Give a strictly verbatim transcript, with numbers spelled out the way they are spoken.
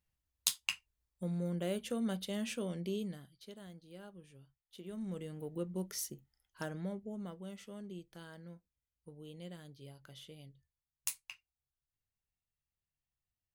Omunda y'ekyoma ky'eshondiina ky'erangi ya bujwa kiri omu muringo gw'ebokisi harimu obwoma bw'eshonda itaano obwine erangi ya kashenda.